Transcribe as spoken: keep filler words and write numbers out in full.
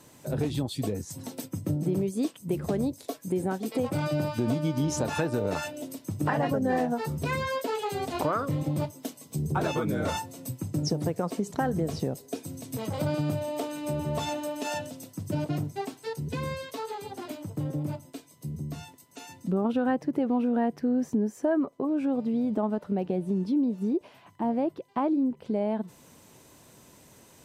région Sud-Est. Des musiques, des chroniques, des invités. De midi dix à treize heures. À la bonne heure. Quoi ? À la bonne heure. Sur Fréquence Mistral, bien sûr. Bonjour à toutes et bonjour à tous. Nous sommes aujourd'hui dans votre magazine du midi avec Aline Claire.